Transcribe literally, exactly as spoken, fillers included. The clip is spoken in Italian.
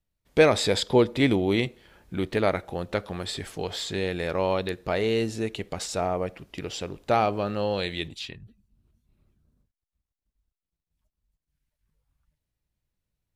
Però se ascolti lui, lui te la racconta come se fosse l'eroe del paese che passava e tutti lo salutavano e via dicendo.